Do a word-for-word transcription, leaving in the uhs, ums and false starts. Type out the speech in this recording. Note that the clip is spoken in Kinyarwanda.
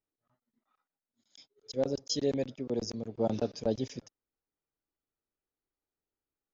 Ikibazo cy'ireme ry'uburezi mu Rwanda turagifite.